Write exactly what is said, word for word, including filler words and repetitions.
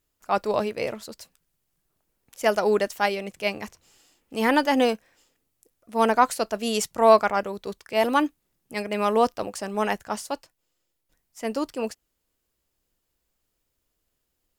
katuohivirsut. Sieltä uudet Fäijönit kengät. Niin hän on tehnyt vuonna kaksituhattaviisi Pro-gradu-tutkielman, jonka nimi on Luottamuksen monet kasvot. Sen tutkimuksen